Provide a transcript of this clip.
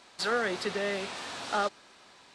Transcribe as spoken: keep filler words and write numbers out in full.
Missouri today. Uh,